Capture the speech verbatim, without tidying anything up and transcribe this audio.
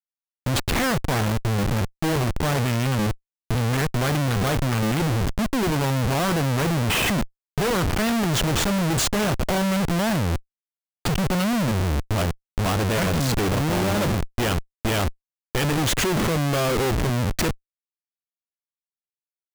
It was terrifying at four or five a m riding their bike around neighborhoods. People were on guard and ready to shoot. There were families where someone would stay up all night long to keep an eye on them. Right. A lot of dads stayed up all night. Yeah, yeah. And it was true from, uh, from